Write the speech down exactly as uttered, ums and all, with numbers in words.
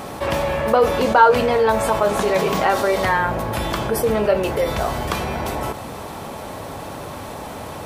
ibawi na lang sa concealer if ever na gusto nyo gamitin to.